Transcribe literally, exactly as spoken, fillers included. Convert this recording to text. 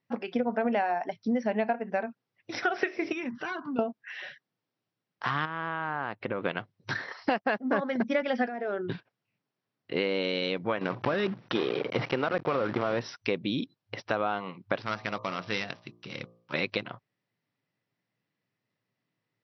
porque quiero comprarme la, la skin de Sabrina Carpenter. Y no sé si sigue estando. Ah, creo que no. No, mentira que la sacaron. Eh, bueno, puede que... Es que no recuerdo la última vez que vi. Estaban personas que no conocía, así que puede que no.